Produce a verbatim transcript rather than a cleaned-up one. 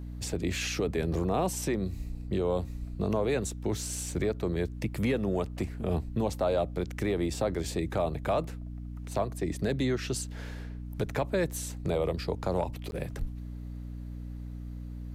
Mēs arī šodien runāsim, jo no, no vienas puses rietumi ir tik vienoti nostājā pret Krievijas agresiju kā nekad, sankcijas nebijušas, bet kāpēc nevaram šo karu apturēt?